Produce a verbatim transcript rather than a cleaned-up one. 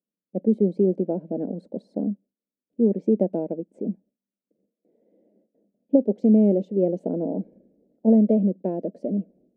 ja pysyi silti vahvana uskossaan. Juuri sitä tarvitsin. Lopuksi Neeles vielä sanoo, olen tehnyt päätökseni.